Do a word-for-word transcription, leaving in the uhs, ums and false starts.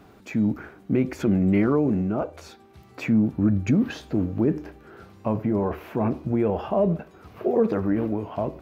to make some narrow nuts to reduce the width of your front wheel hub or the rear wheel hub